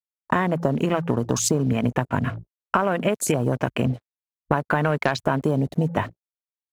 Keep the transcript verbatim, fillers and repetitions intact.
Äänetön ilotulitus silmieni takana. Aloin etsiä jotakin, vaikka en oikeastaan tiennyt mitä.